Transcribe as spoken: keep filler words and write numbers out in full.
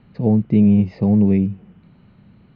its own thing in its own way.